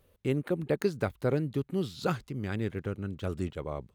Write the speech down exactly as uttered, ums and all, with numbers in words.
Income tax دفترن دیت نہٕ زانٛہہ تہ میانہ ریٹرنن جلدی جواب۔